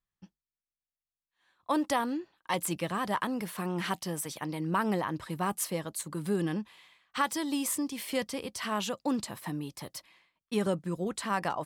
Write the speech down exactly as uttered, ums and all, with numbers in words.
Und dann, als sie gerade angefangen hatte, sich an den Mangel an Privatsphäre zu gewöhnen, hatte Leeson die vierte Etage untervermietet, ihre Bürotage auf